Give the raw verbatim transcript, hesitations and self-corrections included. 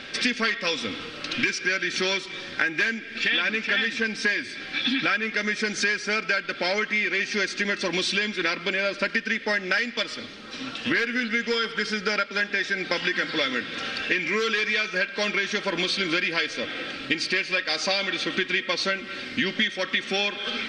sixty-five thousand. This clearly shows. And then Chen, Planning Chen. Commission says, Planning Commission says, sir, that the poverty ratio estimates for Muslims in urban areas is thirty-three point nine percent. Where will we go if this is the representation in public employment? In rural areas, the headcount ratio for Muslims very high, sir. In states like Assam, it is fifty-three percent, U P forty-four,